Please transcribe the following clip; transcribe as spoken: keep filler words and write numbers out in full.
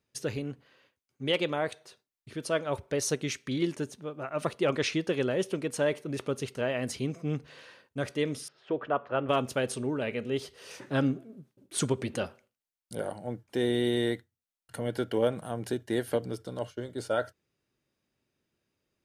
bis dahin mehr gemacht. Ich würde sagen, auch besser gespielt. Einfach die engagiertere Leistung gezeigt und ist plötzlich drei eins hinten, nachdem es so knapp dran war, am zwei zu null eigentlich. Ähm, super bitter. Ja, und die Kommentatoren am Z D F haben das dann auch schön gesagt.